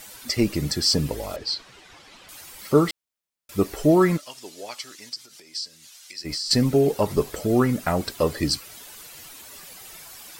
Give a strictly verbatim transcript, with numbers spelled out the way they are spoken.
taken to symbolize. First, the pouring of the water into the basin is a symbol of the pouring out of his